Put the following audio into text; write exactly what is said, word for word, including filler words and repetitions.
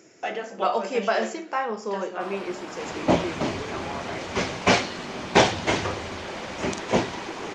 I just bought but okay but at the same time also I mean it's recess week so you need to help more right